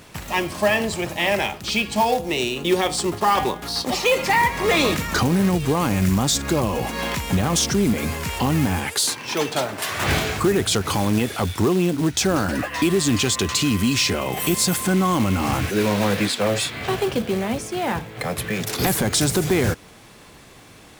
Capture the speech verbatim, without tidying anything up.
I'm friends with Anna. She told me you have some problems. She attacked me! Conan O'Brien Must Go. Now streaming on Max. Showtime. Critics are calling it a brilliant return. It isn't just a T V show, it's a phenomenon. Really want one of these stars? I think it'd be nice, yeah. Godspeed. F X's The Bear.